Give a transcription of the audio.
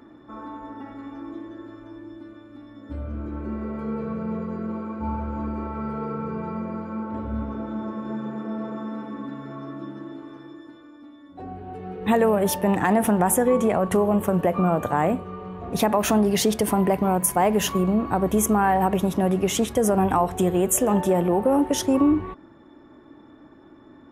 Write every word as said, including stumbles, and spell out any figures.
Hallo, ich bin Anne von Wassery, die Autorin von Black Mirror drei. Ich habe auch schon die Geschichte von Black Mirror zwei geschrieben, aber diesmal habe ich nicht nur die Geschichte, sondern auch die Rätsel und Dialoge geschrieben.